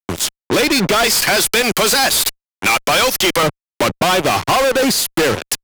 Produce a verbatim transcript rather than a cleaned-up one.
Lady Geist has been possessed, not by Oathkeeper, but by the holiday spirit.